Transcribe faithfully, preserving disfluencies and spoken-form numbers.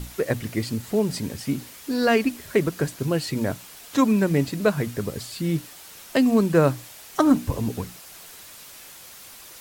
application form sing asi lairik haiba customer singna chumna mention ba haitaba asi aingonda angakpa ama oi